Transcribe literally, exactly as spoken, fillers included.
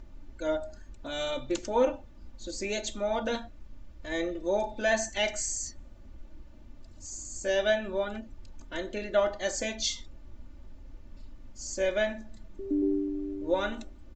uh, uh, before. So chmod and wo plus x seven one until dot sh seven one